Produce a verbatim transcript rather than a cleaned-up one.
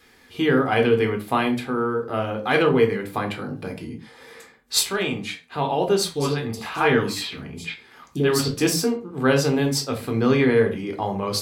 Here, either they would find her, uh, either way they would find her and Becky. Strange how all this wasn't entirely strange. There was a distant resonance of familiarity almost